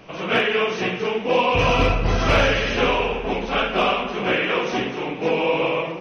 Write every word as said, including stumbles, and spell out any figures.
就没有新中国，没有共产党就没有新中国。